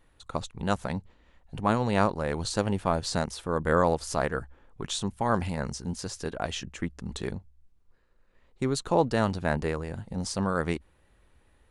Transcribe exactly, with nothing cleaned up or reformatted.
It cost me nothing, and my only outlay was seventy-five cents for a barrel of cider, which some farmhands insisted I should treat them to. He was called down to Vandalia in the summer of eight.